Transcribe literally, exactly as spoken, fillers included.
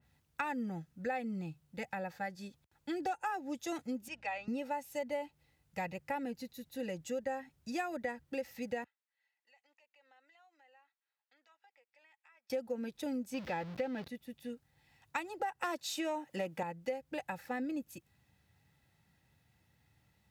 anɔ blaene ɖe alafa dzi. Ŋdɔ aʋu tso ŋdi ga enyi va se ɖe ga ɖeka me tututu le dzo ɖa, yawo ɖa kple fi ɖa. Le ŋkeke mamlɛawo me la, ŋdɔ ƒe keklẽ adze egɔme tso ŋdi ga de me tututu. Anyigba atsyɔ le ga de kple afã miniti